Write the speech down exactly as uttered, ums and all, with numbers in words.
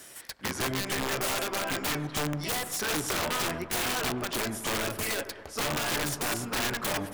Wir singen in der Badewanne, jetzt ist Sommer, egal ob man schwitzt oder friert. Sommer ist was in deinem Kopf